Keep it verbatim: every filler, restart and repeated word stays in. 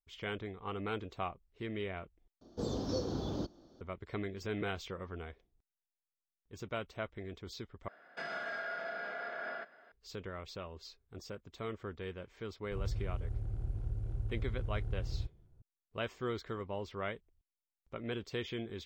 was chanting on a mountaintop, "Hear me out," about becoming a Zen master overnight. It's about tapping into a superpower. Center ourselves and set the tone for a day that feels way less chaotic. Think of it like this. Life throws curveballs, right? But meditation is